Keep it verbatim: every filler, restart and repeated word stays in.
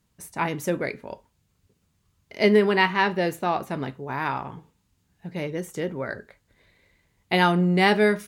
I am so grateful. And then when I have those thoughts, I'm like, wow, okay, this did work. And I'll never